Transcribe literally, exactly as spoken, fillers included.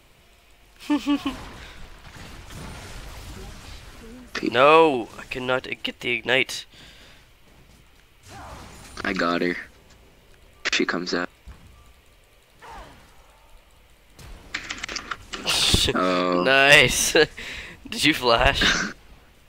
No, I cannot get the ignite. I got her. She comes out. Oh. Nice. Did you flash?